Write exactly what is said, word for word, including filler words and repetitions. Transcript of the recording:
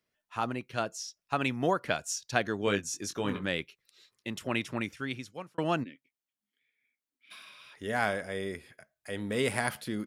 how many cuts, how many more cuts Tiger Woods is going to make in twenty twenty-three. He's one for one, Nick. Yeah, I I may have to